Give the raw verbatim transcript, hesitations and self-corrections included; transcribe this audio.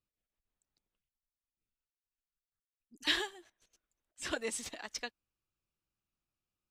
そうですね。あ、近く